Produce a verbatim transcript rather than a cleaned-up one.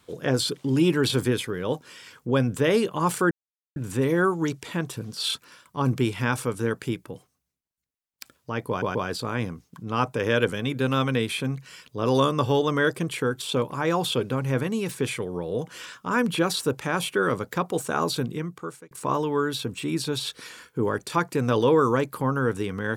as leaders of Israel, when they offered their repentance on behalf of their people. Likewise, I am not the head of any denomination, let alone the whole American church, so I also don't have any official role. I'm just the pastor of a couple thousand imperfect followers of Jesus who are tucked in the lower right corner of the American